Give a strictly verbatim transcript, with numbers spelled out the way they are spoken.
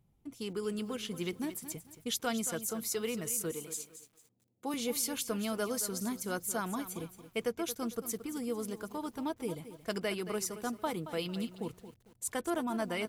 Ей было не больше девятнадцати, и что они с отцом все время ссорились. Позже все, что мне удалось узнать у отца о матери, это то, что он подцепил ее возле какого-то мотеля, когда ее бросил там парень по имени Курт, с которым она до этого